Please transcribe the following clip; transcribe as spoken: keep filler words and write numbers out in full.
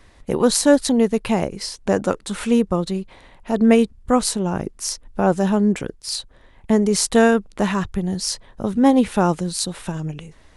It was certainly the case that Doctor Fleabody had made proselytes by the hundreds and disturbed the happiness of many fathers of families.